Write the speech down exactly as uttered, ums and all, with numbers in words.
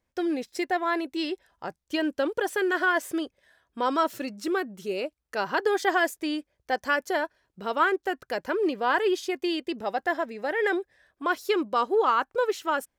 कर्तुं निश्चितवान् इति अत्यन्तं प्रसन्नः अस्मि। मम ऴ्रिज् मध्ये कः दोषः अस्ति, तथा च भवान् तत् कथं निवारयिष्यति इति भवतः विवरणं मह्यं बहु आत्मविश्वासम्